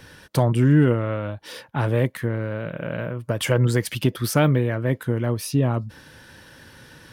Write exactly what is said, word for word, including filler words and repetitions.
tendu euh, avec, euh, bah, tu vas nous expliquer tout ça, mais avec euh, là aussi un